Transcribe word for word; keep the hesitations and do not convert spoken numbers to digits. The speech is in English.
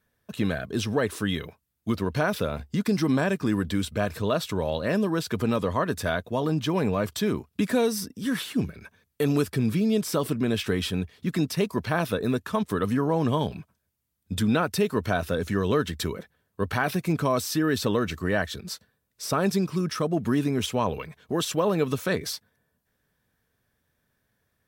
Rituximab is right for you. With Repatha, you can dramatically reduce bad cholesterol and the risk of another heart attack while enjoying life too, because you're human. And with convenient self-administration, you can take Repatha in the comfort of your own home. Do not take Repatha if you're allergic to it. Repatha can cause serious allergic reactions. Signs include trouble breathing or swallowing, or swelling of the face.